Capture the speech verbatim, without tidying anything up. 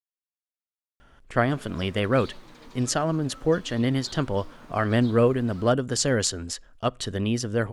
Triumphantly they wrote, "In Solomon's porch and in his temple our men rode in the blood of the Saracens, up to the knees of their